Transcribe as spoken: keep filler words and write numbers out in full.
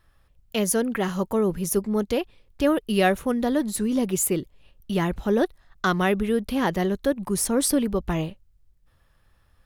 এজন গ্ৰাহকৰ অভিযোগ মতে তেওঁৰ ইয়াৰফোনডালত জুই লাগিছিল। ইয়াৰ ফলত আমাৰ বিৰুদ্ধে আদালতত গোচৰ চলিব পাৰে।